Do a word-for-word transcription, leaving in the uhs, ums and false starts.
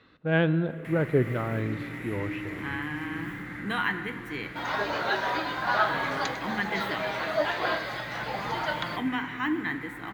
Then recognize your shape. 아, 너 안 됐지? 엄마 됐어. 엄마 한은 안 됐어.